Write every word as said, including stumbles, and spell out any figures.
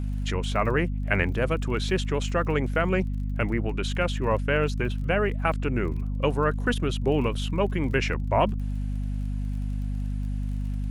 your salary and endeavor to assist your struggling family, and we will discuss your affairs this very afternoon over a Christmas bowl of smoking bishop, Bob.